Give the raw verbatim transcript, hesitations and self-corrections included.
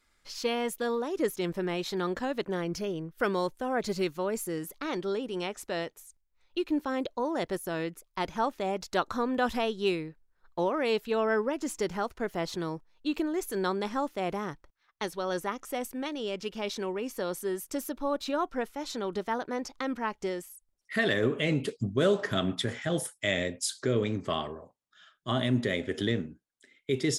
shares the latest information on COVID nineteen from authoritative voices and leading experts. You can find all episodes at health ed dot com dot a u. Or if you're a registered health professional, you can listen on the Health Ed app, as well as access many educational resources to support your professional development and practice. Hello and welcome to Health Ed's Going Viral. I am David Lim. It is